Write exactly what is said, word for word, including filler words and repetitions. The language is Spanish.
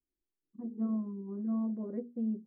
Ay, no, no, pobrecito.